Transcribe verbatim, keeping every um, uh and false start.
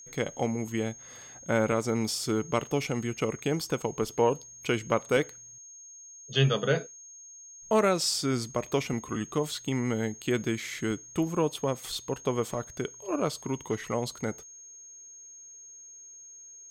omówię razem z Bartoszem Wieczorkiem z T V P Sport. Cześć Bartek. Dzień dobry. Oraz z Bartoszem Królikowskim, kiedyś Tu Wrocław, Sportowe Fakty oraz Krótko Śląsk kropka net.